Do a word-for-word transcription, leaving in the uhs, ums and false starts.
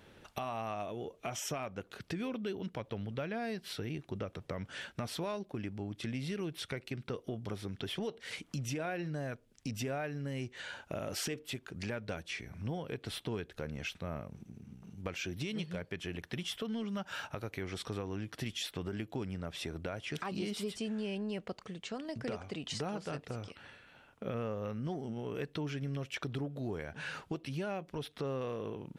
А осадок твердый, он потом удаляется и куда-то там на свалку, либо утилизируется каким-то образом. То есть вот идеальная идеальный э, септик для дачи. Но это стоит, конечно, больших денег. Угу. Опять же, электричество нужно. А, как я уже сказал, электричество далеко не на всех дачах а есть. А есть ведь и не, не подключенные к электричеству да, да, септики? Да, да. Ну, это уже немножечко другое. Вот я просто